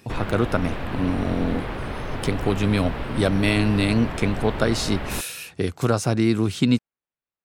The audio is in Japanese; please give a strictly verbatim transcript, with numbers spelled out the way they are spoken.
測るため、健康寿命や年々健康体質、えー、暮らされる日に